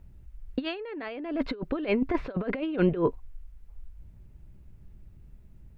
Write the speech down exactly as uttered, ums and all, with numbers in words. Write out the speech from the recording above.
ఏన నయనల చూపులెంత సొబగైయుండు